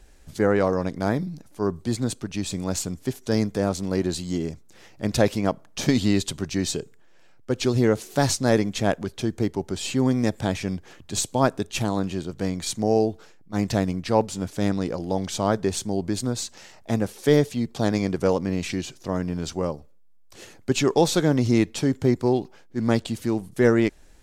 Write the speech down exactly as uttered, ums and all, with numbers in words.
very ironic name, for a business producing less than fifteen thousand litres a year and taking up two years to produce it. But you'll hear a fascinating chat with two people pursuing their passion despite the challenges of being small, maintaining jobs and a family alongside their small business, and a fair few planning and development issues thrown in as well. But you're also going to hear two people who make you feel very